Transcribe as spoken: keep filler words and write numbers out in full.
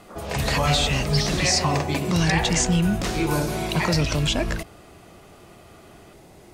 Že by som bola radšej s ním ako s Tomšak.